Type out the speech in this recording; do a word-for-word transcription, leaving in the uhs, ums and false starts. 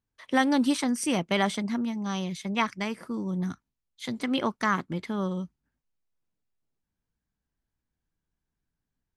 แล้วเงินที่ฉันเสียไปแล้วฉันทำยังไงอ่ะฉันอยากได้คืนอ่ะฉันจะมีโอกาสไหมเธอ